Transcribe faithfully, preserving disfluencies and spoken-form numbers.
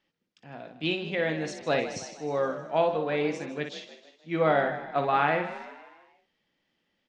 uh, being here in this place, for all the ways in which you are alive,